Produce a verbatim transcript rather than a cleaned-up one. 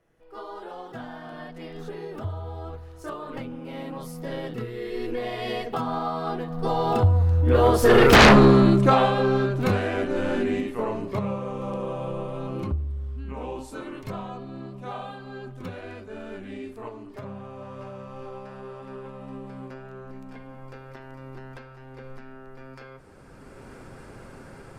Går och där till sju år, så länge måste du med barnet gå. Blåser det kallt, kallt väder ifrån sjön. Blåser kallt, kallt väder ifrån sjön.